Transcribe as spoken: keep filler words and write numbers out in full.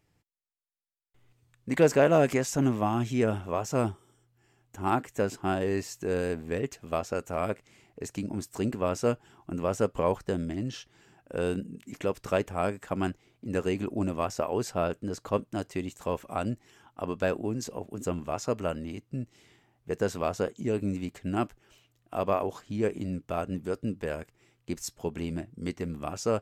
Niklas Geiler, gestern war hier Wassertag, das heißt äh, Weltwassertag. Es ging ums Trinkwasser und Wasser braucht der Mensch. Äh, ich glaube, drei Tage kann man in der Regel ohne Wasser aushalten. Das kommt natürlich drauf an, aber bei uns auf unserem Wasserplaneten wird das Wasser irgendwie knapp. Aber auch hier in Baden-Württemberg gibt es Probleme mit dem Wasser.